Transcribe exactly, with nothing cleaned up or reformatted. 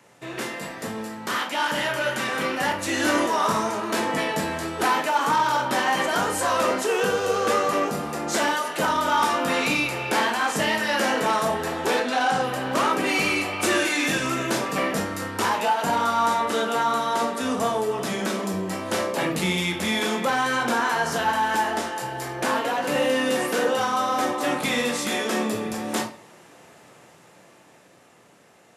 I got everything that you want, like a heart that's oh so true. Just call on me and I'll send it along with love from me to you. I got arms that long to hold you and keep you by my side. I got lips that long to kiss you.